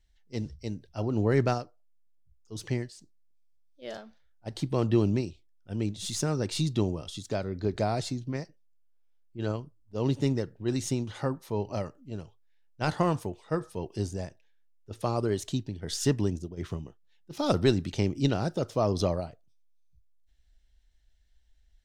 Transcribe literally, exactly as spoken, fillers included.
and and I wouldn't worry about those parents. Yeah. I'd keep on doing me. I mean, she sounds like she's doing well. She's got her good guy she's met. You know, the only thing that really seems hurtful, or, you know, not harmful, hurtful, is that the father is keeping her siblings away from her. The father really became, you know, I thought the father was all right.